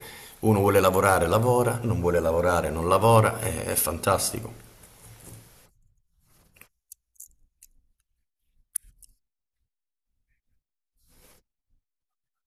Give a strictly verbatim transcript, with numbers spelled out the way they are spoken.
Uno vuole lavorare, lavora, non vuole lavorare, non lavora, è, è fantastico.